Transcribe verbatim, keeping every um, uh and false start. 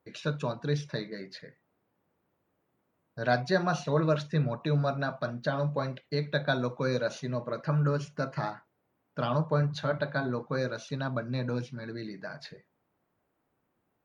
એકસો ચોત્રીસ થઈ ગઈ છે. રાજ્યમાં સોળ વર્ષથી મોટી ઉંમરના પંચાણું પોઈન્ટ એક ટકા લોકોએ રસીનો પ્રથમ ડોઝ તથા ત્રાણું પોઈન્ટ છ ટકા લોકોએ રસીના બંને ડોઝ મેળવી લીધા છે.